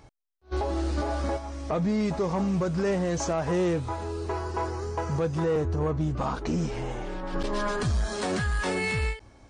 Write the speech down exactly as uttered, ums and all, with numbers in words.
अभी तो हम बदले हैं साहेब, बदले तो अभी बाकी है।